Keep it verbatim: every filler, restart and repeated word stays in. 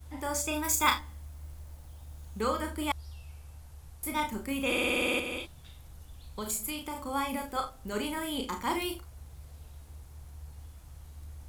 担当していました。朗読やが得意です。落ち着いた声色とノリのいい明るい